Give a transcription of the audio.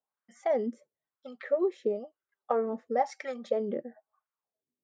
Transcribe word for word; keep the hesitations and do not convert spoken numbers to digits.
Ascent, encroaching, or of masculine gender.